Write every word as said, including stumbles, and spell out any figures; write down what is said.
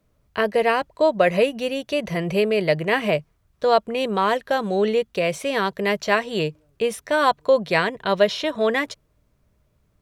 अगर आपको बढ़ईगिरी के धंधे में लगना है, तो अपने माल का मूल्य कैसे आंकना चाहिए, इसका आपको ज्ञान अवश्य होना चाहिए।